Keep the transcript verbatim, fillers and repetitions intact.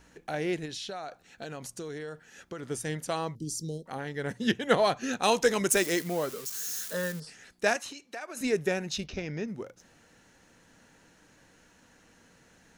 I hit his shot and I'm still here, but at the same time, be smart. I ain't gonna, you know, I, I don't think I'm gonna take eight more of those. And that he, that was the advantage he came in with.